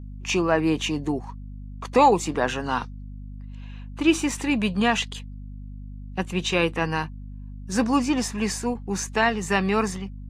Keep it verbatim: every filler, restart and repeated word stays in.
человечий дух. Кто у тебя жена? Три сестры-бедняжки, — отвечает она. Заблудились в лесу, устали, замерзли,